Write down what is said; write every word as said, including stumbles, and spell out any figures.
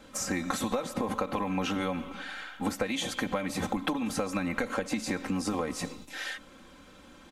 Государство, в котором мы живем, в исторической памяти, в культурном сознании, как хотите это называйте.